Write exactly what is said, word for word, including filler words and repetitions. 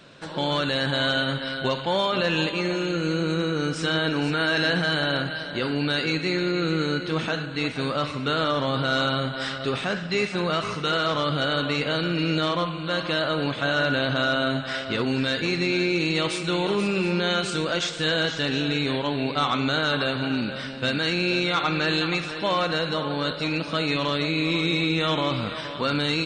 قالها وقال الإنسان ما لها يومئذ تحدث أخبارها تحدث أخبارها بأن ربك أوحى لها يومئذ يصدر الناس أشتاتا ليروا أعمالهم فمن يعمل مثقال ذرة خيرا يره ومن